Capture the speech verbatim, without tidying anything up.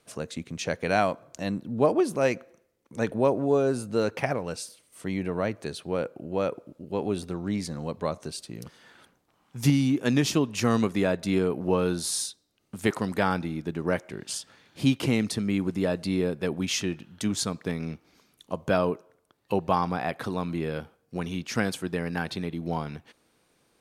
Netflix. You can check it out. And what was like, like what was the catalyst for you to write this? What what what was the reason? What brought this to you? The initial germ of the idea was Vikram Gandhi, the directors. He came to me with the idea that we should do something about Obama at Columbia when he transferred there in nineteen eighty-one.